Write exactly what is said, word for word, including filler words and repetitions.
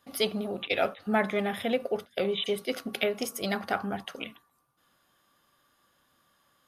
წიგნი უჭირავთ. მარჯვენა ხელი კურთხევის ჟესტით მკერდის წინ აქვთ აღმართული.